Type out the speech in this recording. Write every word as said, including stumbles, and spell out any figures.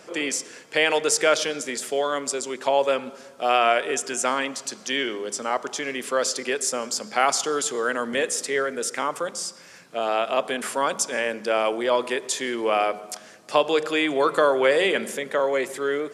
These panel discussions, these forums as we call them, uh, is designed to do. It's an opportunity for us to get some, some pastors who are in our midst here in this conference uh, up in front, and uh, we all get to uh, publicly work our way and think our way through